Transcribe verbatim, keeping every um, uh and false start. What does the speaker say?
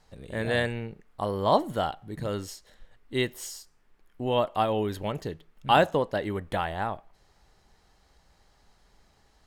I mean, and yeah. then I love that because it's what I always wanted. Mm. I thought that it would die out.